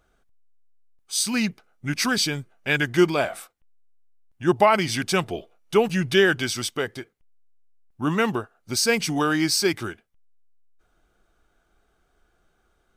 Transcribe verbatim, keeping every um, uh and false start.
sleep, nutrition, and a good laugh. Your body's your temple. Don't you dare disrespect it. Remember, the sanctuary is sacred.